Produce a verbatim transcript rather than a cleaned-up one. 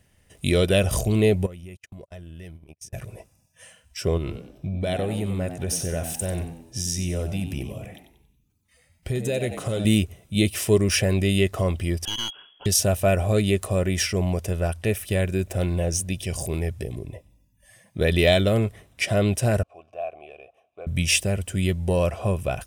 یا در خونه با یک معلم میگذرونه، چون برای مدرسه رفتن زیادی بیماره. پدر کالی یک فروشنده کامپیوتر که سفرهای کاریش رو متوقف کرده تا نزدیک خونه بمونه، ولی الان کمتر پول در میاره و بیشتر توی بارها وقت